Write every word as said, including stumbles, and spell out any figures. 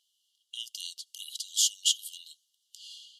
Altijd bracht hij soms gevonden.